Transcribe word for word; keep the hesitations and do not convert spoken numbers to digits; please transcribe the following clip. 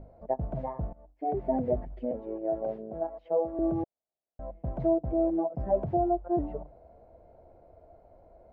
だからせんさんびゃくきゅうじゅうよねんには将軍朝廷の最高の官職